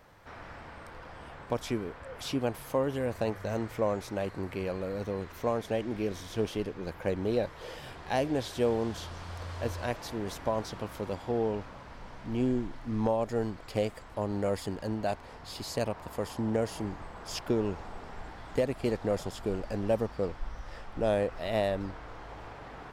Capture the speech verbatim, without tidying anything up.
But she she went further, I think, than Florence Nightingale, although Florence Nightingale is associated with the Crimea. Agnes Jones is actually responsible for the whole new modern take on nursing, in that she set up the first nursing school, dedicated nursing school in Liverpool. Now, um,